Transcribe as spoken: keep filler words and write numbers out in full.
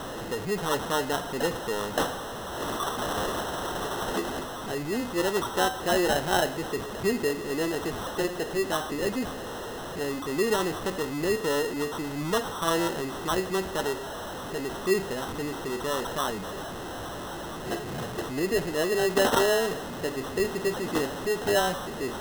So here's how I started out to this day. I used whatever stock tire I had just to tilt it, and then I just take the paint off the edges. And the lid on is set at later, you'll see much higher and slides much better than the spacer after it's to the very side. Later, if you organize that there, that the spacer distance is still there, the